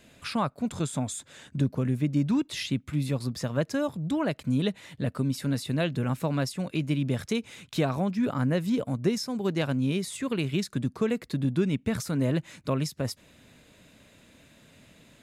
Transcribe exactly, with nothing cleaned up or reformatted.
marchant à contresens. De quoi lever des doutes chez plusieurs observateurs, dont la C N I L, la Commission nationale de l'information et des libertés, qui a rendu un avis en décembre dernier sur les risques de collecte de données personnelles dans l'espace